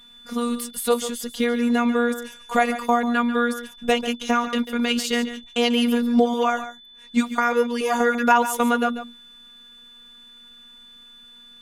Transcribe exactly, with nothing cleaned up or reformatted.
includes social security numbers, credit card numbers, bank account information, and even more. You probably heard about some of them.